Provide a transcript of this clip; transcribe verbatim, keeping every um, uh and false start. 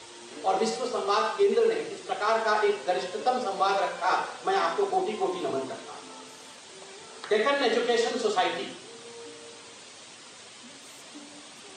और विश्व संवाद केंद्र ने इस प्रकार का एक गरिष्ठतम संवाद रखा, मैं आपको कोटि कोटि नमन करता हूं। Deccan education society